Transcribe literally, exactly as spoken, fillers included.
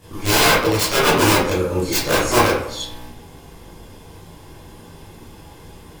la conquista no, la conquista de Zaragoza.